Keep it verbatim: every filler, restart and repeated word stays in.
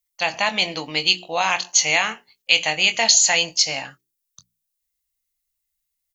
tratamendu medikua hartzea eta dietaz zaintzea.